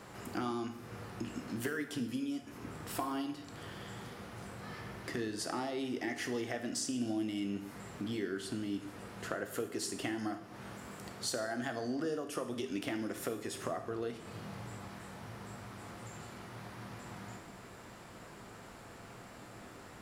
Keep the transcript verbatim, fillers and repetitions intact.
Um, very convenient find, because I actually haven't seen one in years. Let me try to focus the camera. Sorry, I'm having a little trouble getting the camera to focus properly.